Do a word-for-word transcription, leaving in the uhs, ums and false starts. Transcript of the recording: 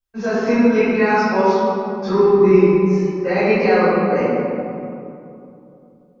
A simply transpose through the steady care of play.